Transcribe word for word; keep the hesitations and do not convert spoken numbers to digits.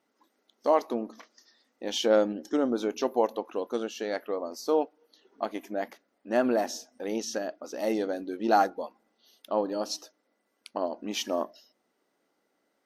tartunk, és um, különböző csoportokról, közösségekről van szó, akiknek nem lesz része az eljövendő világban, ahogy azt a misna